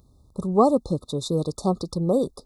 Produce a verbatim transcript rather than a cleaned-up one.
But what a picture she had attempted to make!